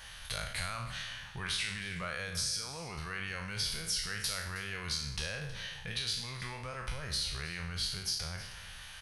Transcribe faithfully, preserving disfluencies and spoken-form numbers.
dot com. We're distributed by Ed Silla with Radio Misfits. Great Talk Radio isn't dead. It just moved to a better place. Radio Misfits dot com.